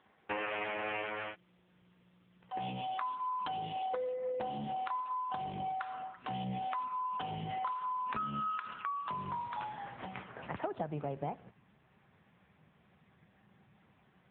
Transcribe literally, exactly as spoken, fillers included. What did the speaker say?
I told you I'll be right back.